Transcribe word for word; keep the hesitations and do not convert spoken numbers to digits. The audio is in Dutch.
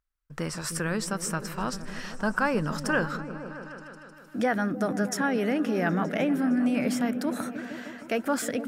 Desastreus, dat staat vast. Dan kan je nog terug. Ja, dan, dan, dat zou je denken, ja. Maar op een of andere manier is hij toch... Kijk, ik was, ik,